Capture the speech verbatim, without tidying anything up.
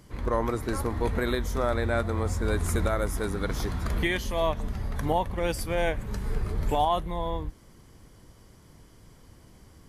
Promrzli smo poprilično, ali nadamo se da će se danas sve završiti. Kiša, mokro je sve, hladno.